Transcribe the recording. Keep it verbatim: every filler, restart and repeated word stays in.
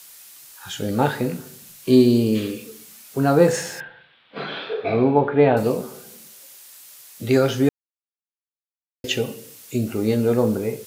a su imagen, y una vez lo hubo creado, Dios vio el hecho, incluyendo el hombre,